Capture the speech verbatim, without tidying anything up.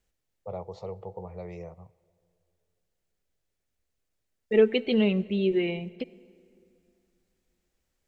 para gozar un poco más la vida, ¿no? ¿Pero qué te lo impide? ¿Qué